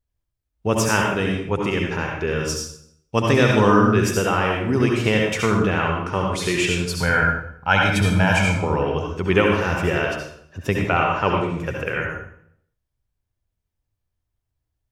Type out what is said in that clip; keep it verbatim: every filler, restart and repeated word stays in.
what's happening, what the impact is. One thing I've learned is that I really can't turn down conversations where I get to imagine a world that we don't have yet and think about how we can get there.